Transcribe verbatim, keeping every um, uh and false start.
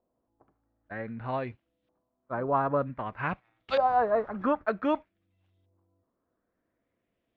Đèn thôi. Lại qua bên tòa tháp. Ê, ê, ê, ăn cướp, ăn cướp.